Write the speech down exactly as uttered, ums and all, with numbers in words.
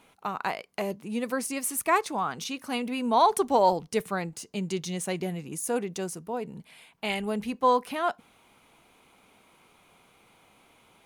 Uh, at the University of Saskatchewan, she claimed to be multiple different Indigenous identities. So did Joseph Boyden. And when people count...